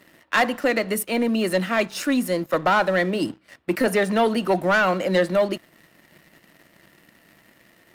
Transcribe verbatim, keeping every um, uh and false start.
I declare that this enemy is in high treason for bothering me because there's no legal ground and there's no legal